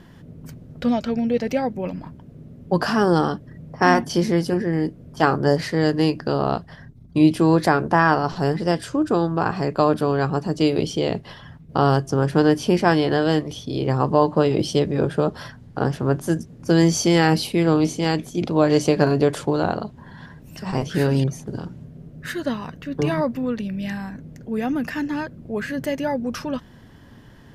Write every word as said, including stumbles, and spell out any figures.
头脑特工队的第二部了吗？我看了，它嗯其实就是讲的是那个女主长大了，好像是在初中吧，还是高中，然后她就有一些，呃，怎么说呢，青少年的问题，然后包括有一些，比如说，呃，什么自自尊心啊、虚荣心啊、嫉妒啊这些，可能就出来了，就还挺有是意思的。是的，就第嗯二部里面，我原本看他，我是在第二部出了